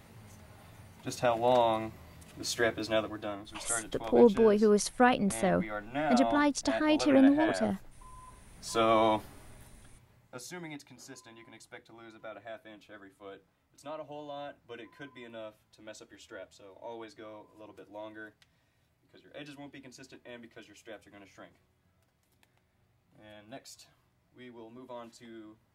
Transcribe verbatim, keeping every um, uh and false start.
just how long the strap is now that we're done. So we started at the poor inches, boy who was frightened so and obliged to hide her in the water. So, assuming it's consistent, you can expect to lose about a half inch every foot. It's not a whole lot, but it could be enough to mess up your strap. So always go a little bit longer because your edges won't be consistent and because your straps are going to shrink. And next, we will move on to